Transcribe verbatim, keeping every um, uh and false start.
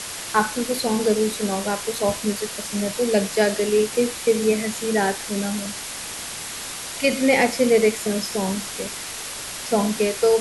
आपको वो सॉन्ग ज़रूर सुना होगा, आपको सॉफ्ट म्यूज़िक पसंद है तो लग जा गले के फिर ये हँसी रात हो ना हो। कितने अच्छे लिरिक्स हैं उस सॉन्ग्स के सॉन्ग के तो